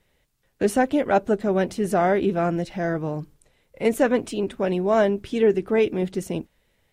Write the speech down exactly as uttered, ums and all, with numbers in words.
The second replica went to Tsar Ivan the Terrible. In seventeen twenty-one, Peter the Great moved to Saint